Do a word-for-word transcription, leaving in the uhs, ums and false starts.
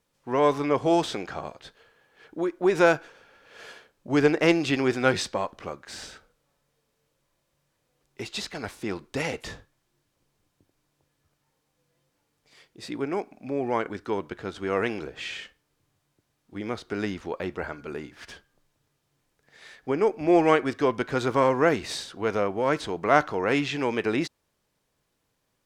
rather than a horse and cart, with, with, a, with an engine with no spark plugs. It's just going to feel dead. You see, we're not more right with God because we are English. We must believe what Abraham believed. We're not more right with God because of our race, whether white or black or Asian or Middle Eastern.